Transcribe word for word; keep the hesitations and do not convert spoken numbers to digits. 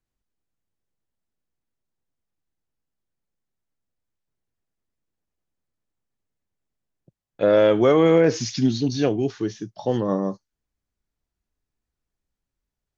Euh, ouais, ouais, ouais, c'est ce qu'ils nous ont dit. En gros, faut essayer de prendre un,